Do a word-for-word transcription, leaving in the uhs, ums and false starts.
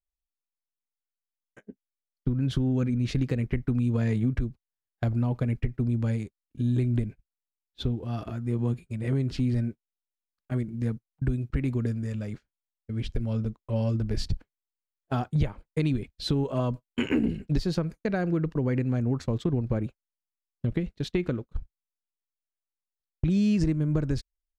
Students who were initially connected to me via YouTube have now connected to me by LinkedIn. So uh, they're working in M N Cs, and I mean, they're doing pretty good in their life. I wish them all the all the best. Uh, yeah. Anyway, so uh, this is something that I'm going to provide in my notes also. Don't worry. Okay, just take a look. Please remember this.